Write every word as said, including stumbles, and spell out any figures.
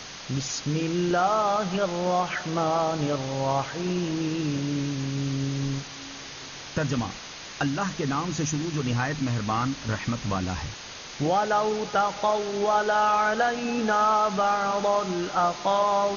بسم الله الرحمن الرحیم۔ ترجمہ، اللہ کے نام سے شروع جو نہایت مہربان رحمت والا ہے۔ وَلَوْ تَقَوَّلَ عَلَيْنَا بَعْضَ الْأَقَاوِيلِ